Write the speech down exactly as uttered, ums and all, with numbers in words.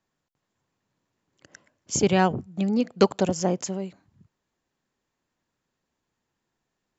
сериал дневник доктора зайцевой